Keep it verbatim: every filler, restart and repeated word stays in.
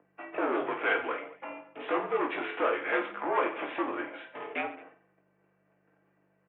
For all the family. Sun Village Estate has great facilities.